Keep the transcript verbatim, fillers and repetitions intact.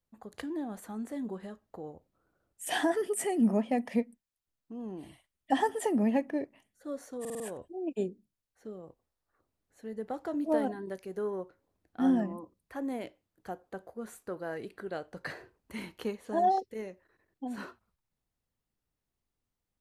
なんか去年はさんぜんごひゃっこ。さんぜんごひゃく。うん。さんぜんごひゃく。そうすそう。ごい。そう。それでバカみたいはなんだけど、い。はい。あの、種買ったコストがいくらとかって計算しあて、ー、はい。そう。